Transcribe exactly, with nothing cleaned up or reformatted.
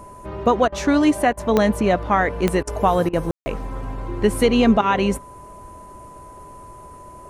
But what truly sets Valencia apart is its quality of life. The city embodies